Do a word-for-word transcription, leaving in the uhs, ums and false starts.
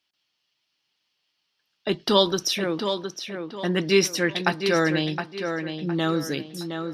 I told the truth, told the truth, and the district attorney knows it.